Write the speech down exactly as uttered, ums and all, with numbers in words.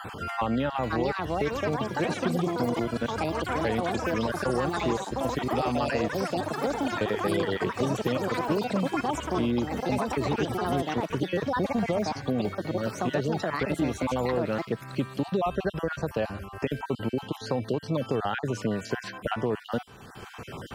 a minha avó ter qualquer tipo de dúvida, eu não sou ansioso, eu consigo dar mais é, um tempo curto e com mais conversas com e a gente aprende isso na lavoura orgânica, que tudo é aplicador nessa terra. Tem produtos, são todos naturais, assim, certificado orgânico.